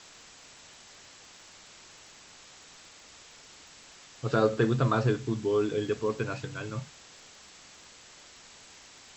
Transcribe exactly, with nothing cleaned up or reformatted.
O sea, ¿te gusta más el fútbol, el deporte nacional, no?